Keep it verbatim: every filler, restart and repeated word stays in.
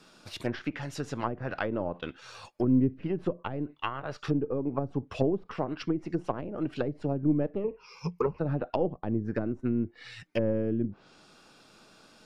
Ich Mensch, wie kannst du das Mike halt einordnen? Und mir fiel so ein, ah, das könnte irgendwas so Post-Crunch-mäßiges sein und vielleicht so halt Nu Metal. Und auch dann halt auch an diese ganzen äh,